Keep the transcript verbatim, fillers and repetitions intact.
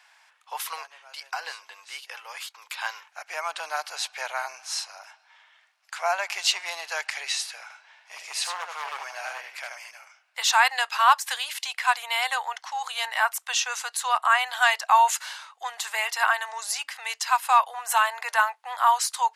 Hoffnung, die allen den Weg erleuchten kann. Abbiamo donato speranza, quale che ci viene da Cristo e che solo può illuminare il cammino. Der scheidende Papst rief die Kardinäle und Kurienerzbischöfe zur Einheit auf und wählte eine Musikmetapher, um seinen Gedanken Ausdruck